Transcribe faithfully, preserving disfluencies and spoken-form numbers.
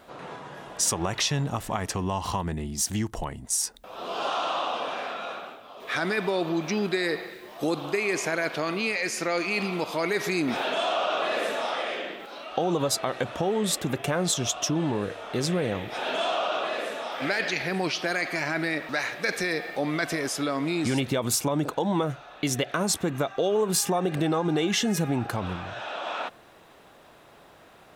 Selection of Ayatollah Khamenei's viewpoints. همه با وجود غده سرطانی اسرائیل مخالفیم. All of us are opposed to the cancerous tumor, Israel. وجه مشترک همه وحدت امت اسلامی. Unity of Islamic Ummah is the aspect that all of Islamic denominations have in common.